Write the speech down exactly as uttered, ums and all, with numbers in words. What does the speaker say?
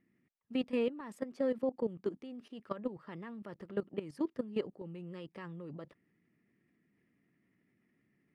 Vì thế mà sân chơi vô cùng tự tin khi có đủ khả năng và thực lực để giúp thương hiệu của mình ngày càng nổi bật.